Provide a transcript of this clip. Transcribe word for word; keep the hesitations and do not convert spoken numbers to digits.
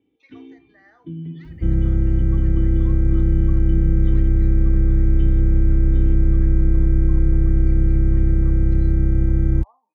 ที่เขาเซ็นแล้วยื่นเอกสารให้เข้าไปใหม่แล้วถามว่าทำไมถึงยื่นเข้าไปใหม่แล้วคุณก็เป็นคนตอบว่า property ผิดไม่ได้อ่านชื่อผู้ฟ้อง